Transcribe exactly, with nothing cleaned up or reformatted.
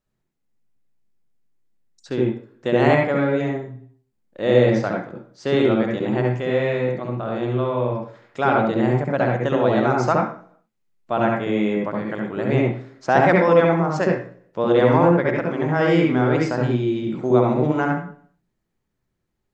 Sí, tienes que ver bien. Eh, exacto. Sí, lo que tienes es que contar bien lo... Claro, tienes que esperar que te lo vaya a lanzar para que, para que calcules bien. ¿Sabes qué podríamos hacer? Podríamos, después que termines ahí, me avisas y jugamos una.